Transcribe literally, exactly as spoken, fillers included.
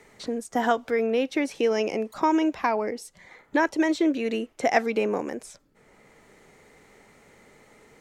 to help bring nature's healing and calming powers, not to mention beauty, to everyday moments.